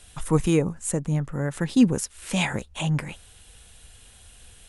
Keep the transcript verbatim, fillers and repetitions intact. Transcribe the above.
"Off with you," said the emperor, for he was very angry.